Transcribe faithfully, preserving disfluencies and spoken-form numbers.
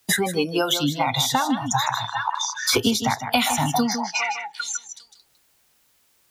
vriendin Josie naar de sauna te gaan. Ze is daar echt aan toe.